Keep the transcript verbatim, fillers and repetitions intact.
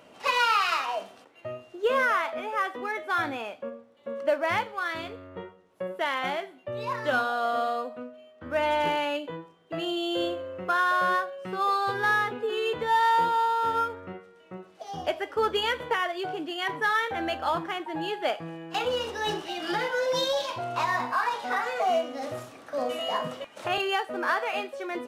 Hey! Yeah, it has words on it. The red one says do, re, mi, fa, sol, la, ti, do. It's a cool dance pad that you can dance on and make all kinds of music. And he's going to remember me and all kinds of cool stuff. Hey, we have some other instruments